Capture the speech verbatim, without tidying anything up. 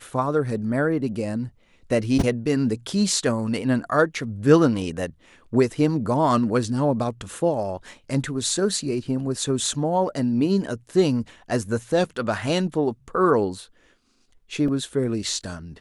father had married again, that he had been the keystone in an arch of villainy that, with him gone, was now about to fall, and to associate him with so small and mean a thing as the theft of a handful of pearls. She was fairly stunned.